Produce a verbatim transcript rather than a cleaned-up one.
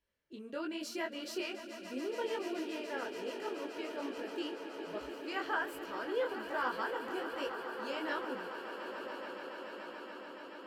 इण्डोनेशियादेशे विनिमयमूल्येन एकं रूप्यकं प्रति बह्व्यः स्थानीयमुद्राः लभ्यन्ते, येन